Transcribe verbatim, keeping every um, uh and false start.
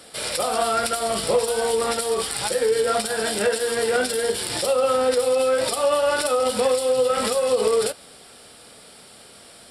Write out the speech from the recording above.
Kanan kolanut, elämän heijäni, ajoi kanan kolanut.